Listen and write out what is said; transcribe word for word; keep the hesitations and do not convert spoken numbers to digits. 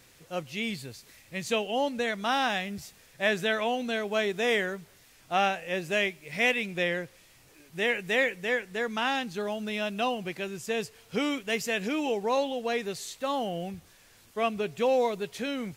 of Jesus. And so on their minds, as they're on their way there, uh, as they heading there, their their their their minds are on the unknown, because it says, "Who?" They said, "Who will roll away the stone from the door of the tomb